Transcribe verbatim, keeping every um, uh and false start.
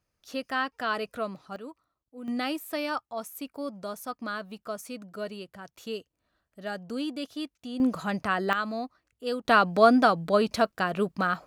खेका कार्यक्रमहरू उन्नाइस सय अस्सीको दशकमा विकसित गरिएका थिए र दुईदेखि तिन घन्टा लामो एउटा बन्द बैठकका रूपमा।